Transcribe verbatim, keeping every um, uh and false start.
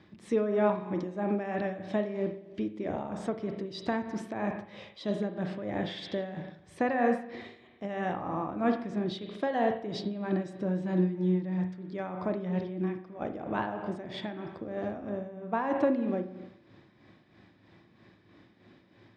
hogy az ember felépíti a szakértői státuszát, és ezzel befolyást szerez a nagy közönség felett, és nyilván ezt az előnyére tudja a karrierjének vagy a vállalkozásának váltani, vagy